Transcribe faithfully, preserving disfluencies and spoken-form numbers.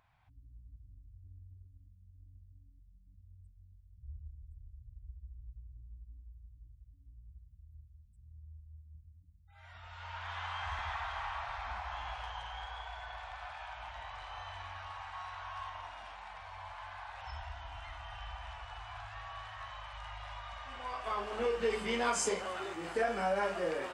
Uno te vina se, usted me da que